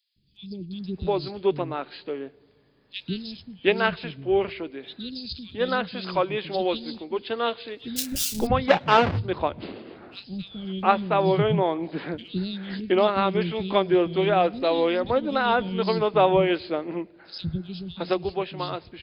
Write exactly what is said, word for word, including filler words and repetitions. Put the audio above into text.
بازیمون دو تا نقش داره. یه نقشش پر شده، یه نقشش خالیه، شما بازی کن. گفت چه نقشی؟ گفت ما یه اسب میخوایم. اسب سواری نان اینا همه‌شون کاندیداتوری اسب سواری، ما یه دونه اسب میخوایم اینا سوارشن. حسن گفت باشه من اسبش